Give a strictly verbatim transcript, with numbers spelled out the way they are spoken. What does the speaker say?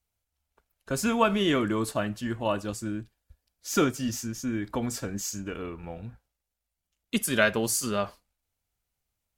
可是外面也有流传一句话，就是设计师是工程师的噩梦，一直以来都是啊。